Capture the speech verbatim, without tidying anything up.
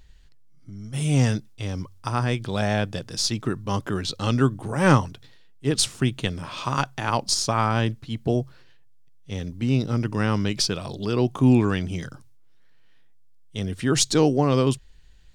Man, am I glad that the secret bunker is underground. It's freaking hot outside, people, and being underground makes it a little cooler in here. And if you're still one of those